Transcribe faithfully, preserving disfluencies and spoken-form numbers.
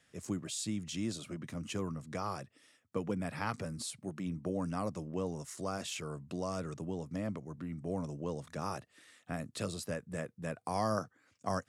If we receive Jesus, we become children of God. But when that happens, we're being born not of the will of the flesh or of blood or the will of man, but we're being born of the will of God. And it tells us that that that our our